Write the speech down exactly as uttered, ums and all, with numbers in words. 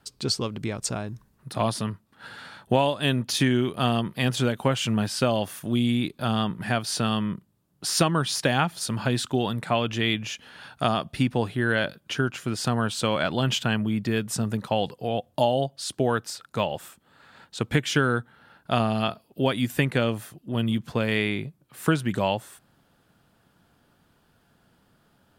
just love to be outside. That's awesome. Well, and to um, answer that question myself, we um, have some summer staff, some high school and college age uh, people here at church for the summer. So at lunchtime, we did something called all, all sports golf. So picture uh, what you think of when you play Frisbee golf.